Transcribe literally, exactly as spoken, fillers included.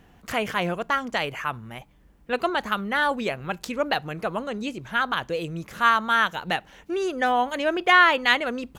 ใครๆเขาก็ตั้งใจทำไหมแล้วก็มาทำหน้าเหวี่ยงมันคิดว่าแบบเหมือนกับว่าเงินยี่สิบห้าบาทตัวเองมีค่ามากอะแบบนี่น้องอันนี้มันไม่ได้นะเนี่ยมันมี